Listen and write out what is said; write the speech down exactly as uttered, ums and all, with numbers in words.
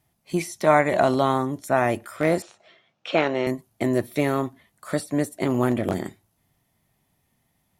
He starred alongside Chris Kattan in the film "Christmas in Wonderland".